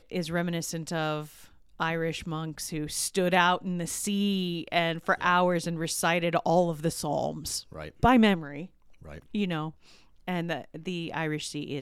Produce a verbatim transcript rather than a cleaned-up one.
is reminiscent of Irish monks who stood out in the sea and for hours and recited all of the Psalms. Right. By memory. Right. You know, and the, the Irish Sea is